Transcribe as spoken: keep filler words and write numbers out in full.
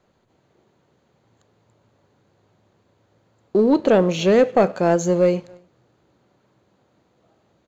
утром же показывай